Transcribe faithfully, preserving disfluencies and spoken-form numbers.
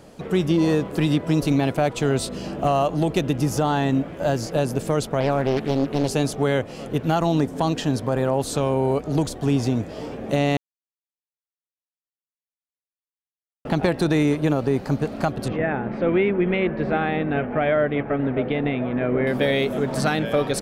three D, three D printing manufacturers uh, look at the design as, as the first priority in, in a sense where it not only functions, but it also looks pleasing. And compared to the, you know, the comp competition. Yeah, so we, we made design a priority from the beginning. You know, we were very, we're design focused.